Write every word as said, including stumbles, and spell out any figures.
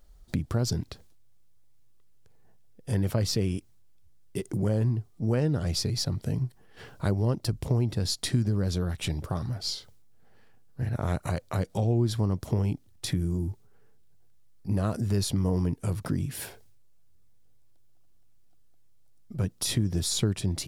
be present. And if I say, it, when, when I say something, I want to point us to the resurrection promise. Right? I, I, I always want to point to not this moment of grief, but to the certainty